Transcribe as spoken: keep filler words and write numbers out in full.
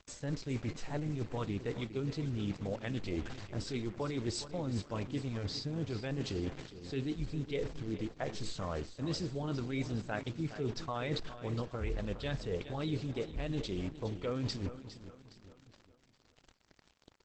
essentially be telling your body that you're going to need more energy, and so your body responds by giving you a surge of energy so that you can get through the exercise. And this is one of the reasons that if you feel tired or not very energetic, why you can get energy from going to the